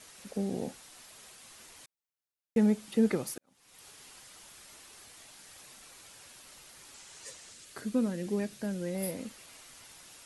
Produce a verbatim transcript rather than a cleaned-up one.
오, 재밌, 재밌게 봤어요. 그건 아니고 약간 왜